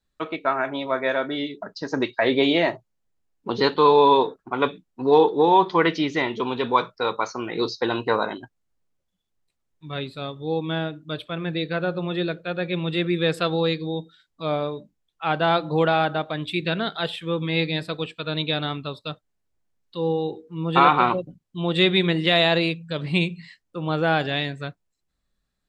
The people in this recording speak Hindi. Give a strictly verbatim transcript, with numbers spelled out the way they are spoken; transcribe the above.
की कहानी वगैरह भी अच्छे से दिखाई गई है। मुझे तो मतलब वो वो थोड़ी चीजें हैं जो मुझे बहुत पसंद है उस फिल्म के बारे में। भाई साहब, वो मैं बचपन में देखा था तो मुझे लगता था कि मुझे भी वैसा वो एक वो अ, आधा घोड़ा आधा पंछी था ना, अश्वमेघ ऐसा कुछ, पता नहीं क्या नाम था उसका। तो मुझे हाँ लगता हाँ। था मुझे भी मिल जाए यार एक कभी तो मजा आ जाए ऐसा।